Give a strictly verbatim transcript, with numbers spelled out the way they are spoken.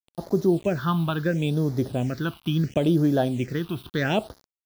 आपको जो ऊपर हमबर्गर मेनू दिख रहा है, मतलब तीन पड़ी हुई लाइन दिख रही है, तो उस पर आप